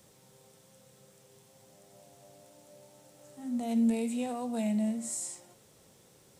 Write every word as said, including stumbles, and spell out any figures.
And then move your awareness